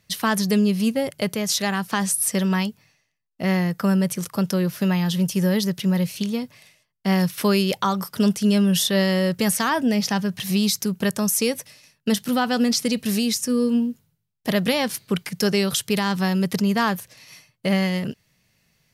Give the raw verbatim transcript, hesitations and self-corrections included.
fases da minha vida até chegar à fase de ser mãe. Uh, como a Matilde contou, eu fui mãe aos vinte e dois da primeira filha. Uh, foi algo que não tínhamos uh, pensado, nem estava previsto para tão cedo, mas provavelmente estaria previsto para breve, porque toda eu respirava a maternidade. Uh,